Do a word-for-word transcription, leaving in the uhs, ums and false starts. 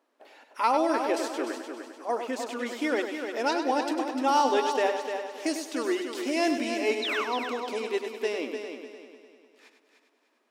Our history, our history here, and I want to acknowledge that history can be a complicated thing.